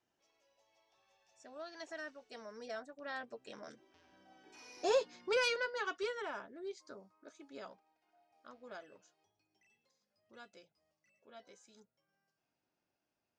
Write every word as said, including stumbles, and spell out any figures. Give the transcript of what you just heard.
Seguro que tiene zona de Pokémon. Mira, vamos a curar al Pokémon. ¡Eh! ¡Mira, hay una mega piedra! Lo he visto. Lo he hipeado. Vamos a curarlos. Cúrate. Cúrate, sí.